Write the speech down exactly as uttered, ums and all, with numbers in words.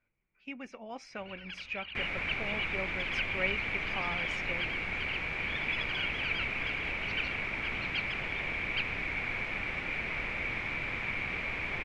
He was also an instructor for Paul Gilbert's great guitar estate.